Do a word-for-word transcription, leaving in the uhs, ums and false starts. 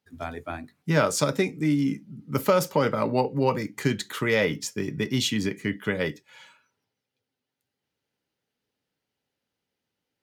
Valley Bank. Yeah, so I think the the first point about what, what it could create, the, the issues it could create,